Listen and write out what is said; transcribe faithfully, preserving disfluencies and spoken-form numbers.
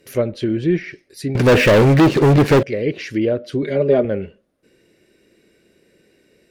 Französisch sind wahrscheinlich ungefähr gleich schwer zu erlernen.